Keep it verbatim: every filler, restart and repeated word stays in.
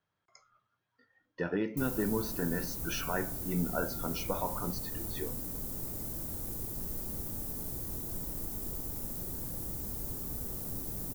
Der Redner Demosthenes beschreibt ihn als von schwacher Konstitution.